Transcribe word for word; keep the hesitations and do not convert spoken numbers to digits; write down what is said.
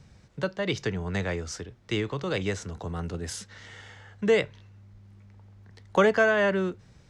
だったり人にお願いをするっていうことがイエスのコマンドです。で、これからやる